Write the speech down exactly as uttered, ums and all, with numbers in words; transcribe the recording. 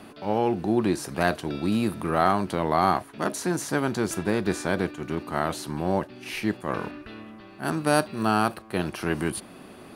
all goodies that we've grown to love. But since seventies they decided to do cars more cheaper, and that not contributes